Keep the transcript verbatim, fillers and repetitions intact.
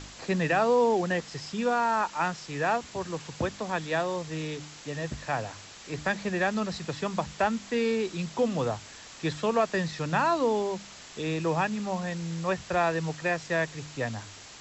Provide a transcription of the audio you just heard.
generado una excesiva ansiedad por los supuestos aliados de Janet Jara. Están generando una situación bastante incómoda, que solo ha tensionado eh, los ánimos en nuestra democracia cristiana.